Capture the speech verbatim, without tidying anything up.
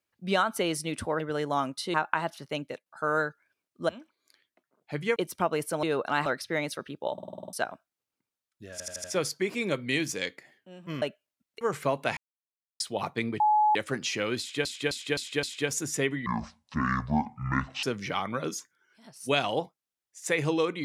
Beyonce's new tour is really long too. I have to think that her, like, have you? It's probably similar, and I have her experience for people. So, yeah. So speaking of music, mm-hmm. like, you ever felt the swapping with different shows just, just, just, just, just to savor your favorite mix of genres? Yes. Well, say hello to